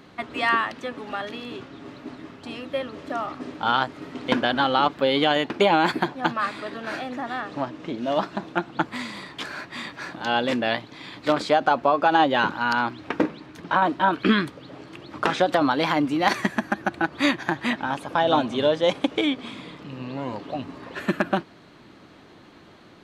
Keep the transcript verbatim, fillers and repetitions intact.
Tia chưa cùng Mali chỉ tên lũ cho à tên đó nào là phải do tia mà nhưng mà của tôi nói em thật à mà thì nó à lên đây trong xe tao bảo cái này giờ à à à có số cho Mali hành gì nữa à sao phải làm gì đó chứ